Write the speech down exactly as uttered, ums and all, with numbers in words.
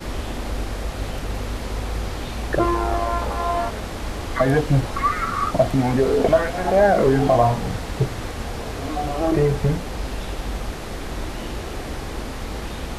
Faz assim. Assim, onde eu... Na verdade, é, eu ia falar. Sim, sim.